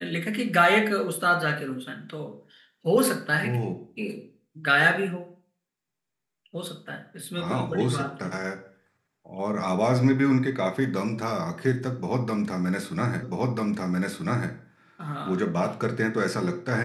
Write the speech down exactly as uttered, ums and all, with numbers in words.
लिखा कि गायक उस्ताद जाकिर हुसैन, तो हो सकता है ओ, कि गाया भी हो हो सकता है, इसमें हाँ कोई बड़ी हो बात सकता नहीं। है। और आवाज में भी उनके काफी दम था, आखिर तक बहुत दम था, मैंने सुना है, बहुत दम था मैंने सुना है। वो जब हाँ, बात करते हैं तो ऐसा लगता है